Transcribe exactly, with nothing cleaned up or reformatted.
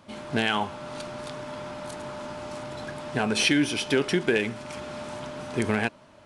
Now, now the shoes are still too big. They're going to have